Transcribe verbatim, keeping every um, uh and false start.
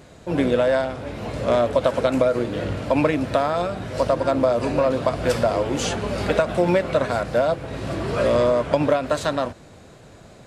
Di wilayah uh, Kota Pekanbaru ini, pemerintah Kota Pekanbaru melalui Pak Firdaus, kita komit terhadap uh, pemberantasan narkoba.